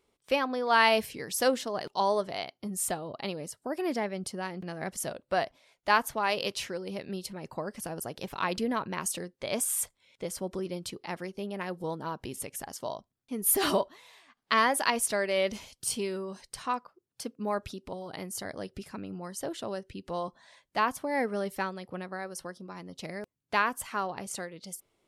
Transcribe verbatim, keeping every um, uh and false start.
family life, your social life, all of it. And so anyways, we're going to dive into that in another episode. But that's why it truly hit me to my core, because I was like, if I do not master this, this will bleed into everything and I will not be successful. And so as I started to talk to more people and start like becoming more social with people, that's where I really found like whenever I was working behind the chair, that's how I started to